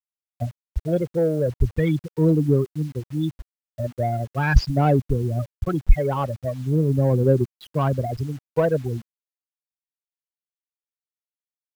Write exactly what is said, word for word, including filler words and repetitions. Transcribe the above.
a political uh, debate earlier in the week, and uh, last night, a uh, pretty chaotic, and really no other way to describe it, as an incredibly